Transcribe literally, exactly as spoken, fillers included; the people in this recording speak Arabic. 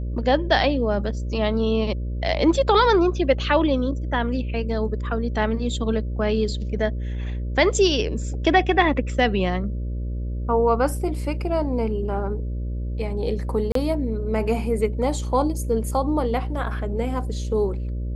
بجد ايوه، بس يعني انتي طالما ان انتي بتحاولي ان انتي تعملي حاجة وبتحاولي تعملي شغلك كويس وكده، فانتي كده كده هتكسبي يعني. هو بس الفكرة ان ال يعني الكلية ما جهزتناش خالص للصدمة اللي احنا اخدناها في الشغل.